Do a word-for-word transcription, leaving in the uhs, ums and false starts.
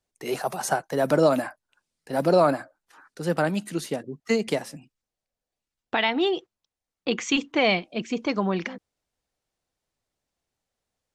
te deja pasar, te la perdona, te la perdona. Entonces para mí es crucial. ¿Ustedes qué hacen? Para mí existe, existe como el